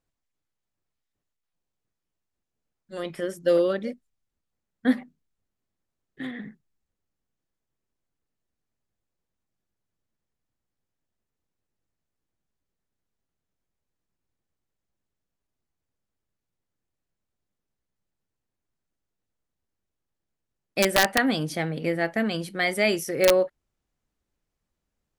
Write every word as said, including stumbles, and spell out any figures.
Muitas dores. Exatamente, amiga, exatamente. Mas é isso. Eu